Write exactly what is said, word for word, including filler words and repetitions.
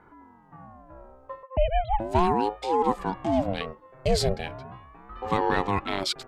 Very beautiful evening, isn't it? The mother asked